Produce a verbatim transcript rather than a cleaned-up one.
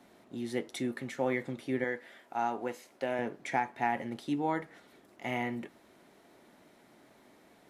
use it to control your computer uh, with the trackpad and the keyboard. And